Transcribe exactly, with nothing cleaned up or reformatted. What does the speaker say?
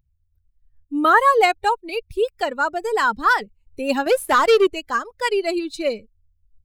મારા લેપટોપને ઠીક કરવા બદલ આભાર. તે હવે સારી રીતે કામ કરી રહ્યું છે.